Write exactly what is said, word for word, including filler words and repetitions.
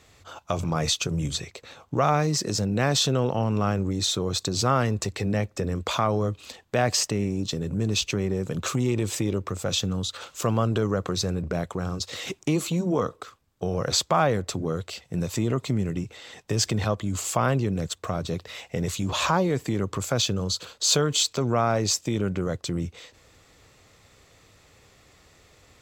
of Maestro Music. Rise is a national online resource designed to connect and empower backstage and administrative and creative theater professionals from underrepresented backgrounds. If you work or aspire to work in the theater community, this can help you find your next project. And if you hire theater professionals, search the Rise Theater Directory